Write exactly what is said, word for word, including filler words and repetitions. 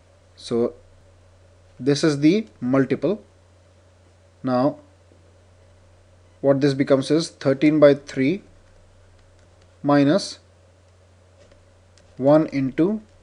So this is the multiple. Now what this becomes is thirteen by three minus one into